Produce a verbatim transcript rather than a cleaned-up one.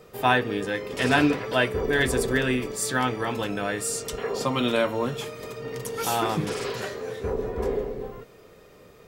five music, and then like there's this really strong rumbling noise. Summon an avalanche. Um,